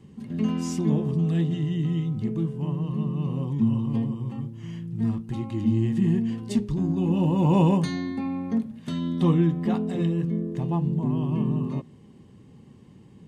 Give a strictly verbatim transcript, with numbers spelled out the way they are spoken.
Словно и не бывало, на пригреве тепло, только этого мало.